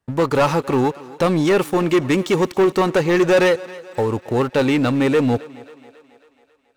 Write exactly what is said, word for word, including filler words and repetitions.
ಒಬ್ಬ ಗ್ರಾಹಕರು ತಮ್ಮ ಇಯರ್ ಫೋನ್ಗೆ ಬೆಂಕಿ ಹೊತ್ಕೊಳ್ತು ಅಂತ ಹೇಳಿದ್ದಾರೆ. ಅವರು ಕೋರ್ಟಲ್ಲಿ ನಮ್ಮ ಮೇಲೆ